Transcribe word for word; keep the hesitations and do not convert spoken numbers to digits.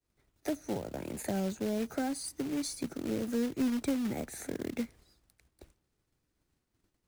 The four-lane Fellsway crosses the Mystic River into Medford.